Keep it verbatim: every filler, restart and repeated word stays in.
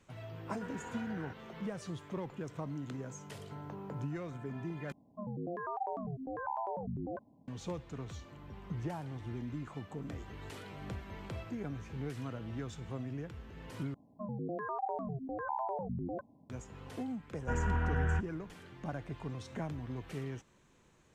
al destino y a sus propias familias. Dios bendiga. Nosotros ya nos bendijo con ellos. Dígame si no es maravilloso, familia. Un pedacito de cielo para que conozcamos lo que es